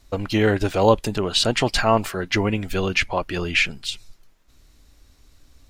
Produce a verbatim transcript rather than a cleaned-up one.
Alamgir developed into a central town for adjoining village populations.